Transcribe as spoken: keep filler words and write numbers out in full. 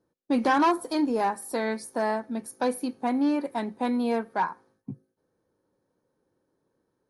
McDonald's India serves the McSpicy Paneer and Paneer Wrap.